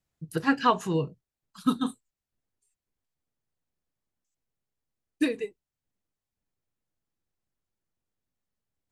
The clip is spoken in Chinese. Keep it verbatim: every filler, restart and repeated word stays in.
不太靠谱。对对